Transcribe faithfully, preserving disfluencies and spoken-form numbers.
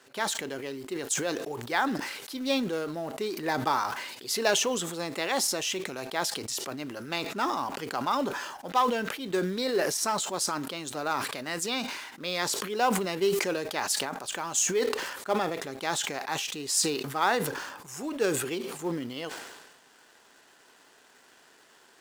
casque de réalité virtuelle haut de gamme qui vient de monter la barre. Et si la chose vous intéresse, sachez que le casque est disponible maintenant en précommande. On parle d'un prix de mille cent soixante-quinze dollars canadiens, mais à ce prix-là, vous n'avez que le casque, hein, parce qu'ensuite, comme avec le casque H T C Vive, vous devrez vous munir